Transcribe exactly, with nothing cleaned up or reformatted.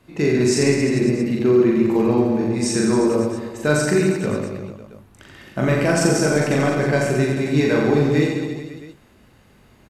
Le sedie dei venditori di colombe, disse loro, sta scritto, la mia casa sarà chiamata casa di preghiera, voi invece